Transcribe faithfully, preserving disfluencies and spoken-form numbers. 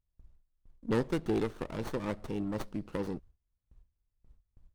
Note that data for isooctane must be present.